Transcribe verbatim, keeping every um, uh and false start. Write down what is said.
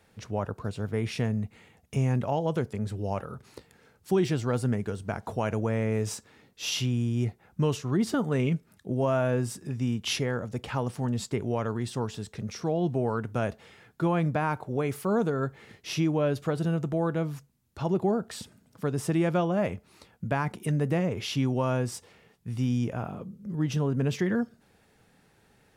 water preservation, and all other things water. Felicia's resume goes back quite a ways. She most recently was the chair of the California State Water Resources Control Board, but going back way further, she was president of the Board of Public Works for the city of L A. Back in the day, she was the uh, regional administrator.